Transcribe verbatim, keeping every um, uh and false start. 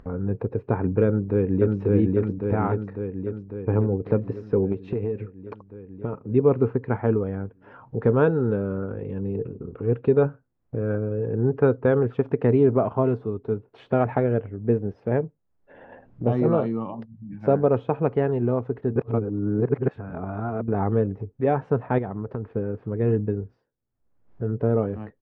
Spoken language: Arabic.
ان انت تفتح البراند اللبس اللبس بتاعك، فاهم، وبتلبس وبيتشهر. فدي برضو فكرة حلوة يعني. وكمان آه، يعني غير كده، آه، ان انت تعمل شيفت كارير بقى خالص وتشتغل حاجة غير البيزنس، فاهم. بس ايوه انا ايوه اه بس انا فعلا. برشح لك يعني اللي هو فكرة قبل الاعمال دي دي احسن حاجة عامة في في مجال البيزنس. انت ايه رأيك؟